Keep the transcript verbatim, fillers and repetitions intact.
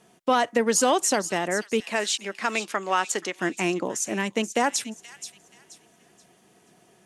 but the results are better because you're coming from lots of different angles. And I think that's